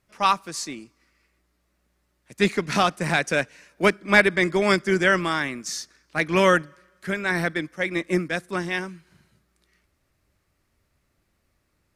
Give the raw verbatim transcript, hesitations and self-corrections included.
prophecy. I think about that, uh, what might have been going through their minds. Like, Lord, couldn't I have been pregnant in Bethlehem?